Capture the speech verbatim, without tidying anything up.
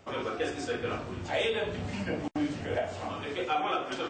Qu'est-ce que c'est que la politique? Avant la politique